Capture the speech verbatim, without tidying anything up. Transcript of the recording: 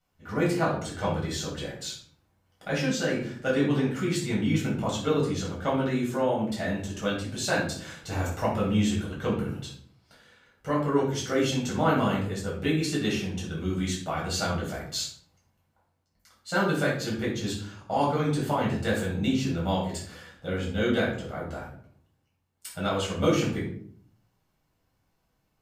a great help to comedy subjects. I should say that it will increase the amusement possibilities of a comedy from ten to twenty percent to have proper musical accompaniment. Proper orchestration, to my mind, is the biggest addition to the movies by the sound effects. Sound effects in pictures are going to find a definite niche in the market, there is no doubt about that. And that was from Motion Picture.